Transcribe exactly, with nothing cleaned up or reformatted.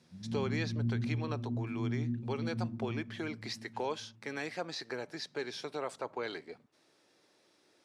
ιστορίες με το Κίμωνα τον Κουλούρη μπορεί να ήταν πολύ πιο ελκυστικός και να είχαμε συγκρατήσει περισσότερο αυτά που έλεγε.